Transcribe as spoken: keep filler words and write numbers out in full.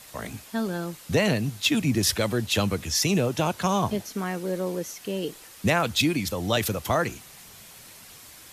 Hello. Then Judy discovered Chumba Casino dot com. It's my little escape. Now Judy's the life of the party.